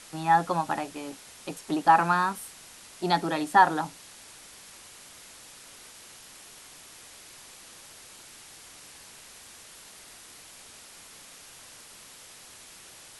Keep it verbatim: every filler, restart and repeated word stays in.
intimidad como para que explicar más y naturalizarlo.